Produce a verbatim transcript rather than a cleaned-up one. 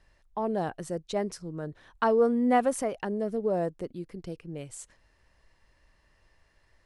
honour as a gentleman. I will never say another word that you can take amiss.